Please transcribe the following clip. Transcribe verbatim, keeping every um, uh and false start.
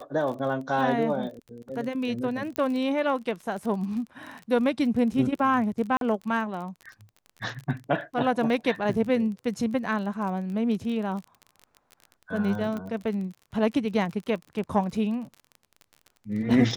ได้ออกกำลังกาใช่ยด้วยค่ะเออได้ก็จะมีเสียงตัวนั้นตัวนี้ให้เราเก็บสะสมโดยไม่กินพื้นที่ที่บ้านค่ะที่บ้านรกมากแล้วเพราะเราจะไม่เก็บอะไรที่เป็นเป็นชิ้นเป็นอันแล้วค่ะมันไม่มีที่แล้วตอ่อนนี้จะก็าเป็นภารกิจอีกอย่างคือเก็บเก็บของทิ้งอืม